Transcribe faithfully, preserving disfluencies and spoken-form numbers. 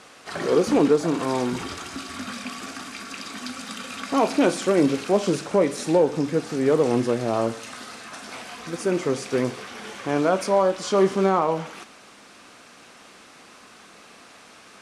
Well, this one doesn't, um... oh, it's kind of strange. It flushes quite slow compared to the other ones I have. It's interesting. And that's all I have to show you for now.